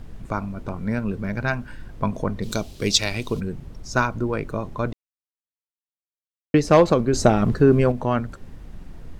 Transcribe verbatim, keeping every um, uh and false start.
ฟังมาต่อเนื่องหรือแม้กระทั่งบางคนถึงกับไปแชร์ให้คนอื่นทราบด้วยก็ก็ดี Result สองจุดสาม คือมีองค์กร